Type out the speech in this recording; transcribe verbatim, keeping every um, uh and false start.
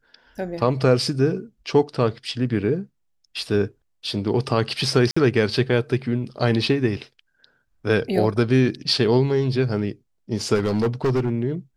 Tabii. Tam tersi de çok takipçili biri. İşte şimdi o takipçi sayısıyla gerçek hayattaki ün aynı şey değil. Ve Yok. orada bir şey olmayınca hani Instagram'da bu kadar ünlüyüm.